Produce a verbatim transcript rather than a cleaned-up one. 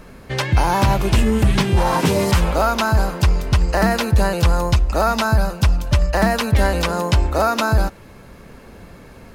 I could choose you again. Come around. Every time I will come around. Every time I will come around.